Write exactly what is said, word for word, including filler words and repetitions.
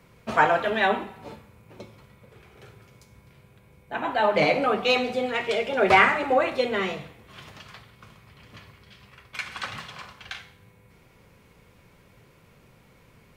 không phải lọt trong cái ống. Ta bắt đầu để cái nồi kem trên cái, cái nồi đá cái muối ở trên này.